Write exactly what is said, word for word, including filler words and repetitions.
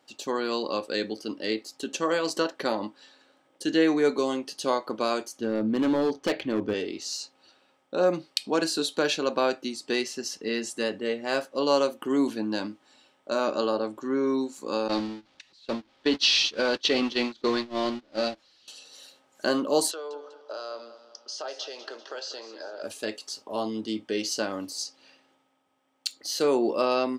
tutorial of Ableton eight tutorials dot com. Today we are going to talk about the minimal techno bass. Um, what is so special about these basses is that they have a lot of groove in them. Uh, a lot of groove, um, some pitch uh, changing going on, uh, and also um, sidechain compressing uh, effect on the bass sounds. So um,